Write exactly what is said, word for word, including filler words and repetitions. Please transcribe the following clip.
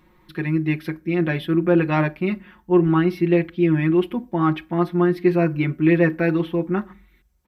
करेंगे, देख सकते हैं ढाई सौ रुपये लगा रखे हैं और माइंस सिलेक्ट किए हुए हैं दोस्तों। पाँच पाँच माइंस के साथ गेम प्ले रहता है दोस्तों अपना।